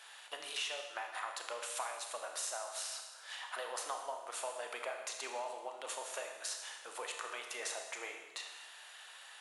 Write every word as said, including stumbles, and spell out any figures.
Then he showed men how to build fires for themselves, and it was not long before they began to do all the wonderful things of which Prometheus had dreamed.